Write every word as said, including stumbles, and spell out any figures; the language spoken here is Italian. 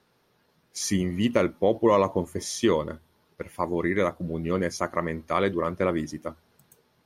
Si invita il popolo alla confessione, per favorire la comunione sacramentale durante la visita.